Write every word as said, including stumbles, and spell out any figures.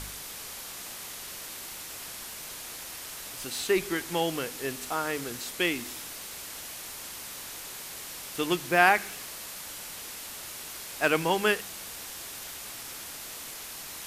It's a sacred moment in time and space. To look back at a moment